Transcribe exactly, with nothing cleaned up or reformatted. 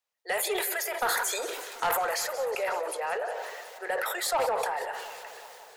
La ville faisait partie, avant la Seconde Guerre mondiale, de la Prusse orientale.